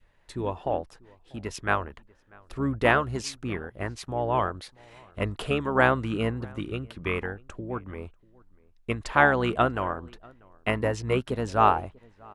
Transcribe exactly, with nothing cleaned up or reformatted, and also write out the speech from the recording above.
To a halt, he dismounted, threw down his spear and small arms, and came around the end of the incubator toward me, entirely unarmed, and as naked as I,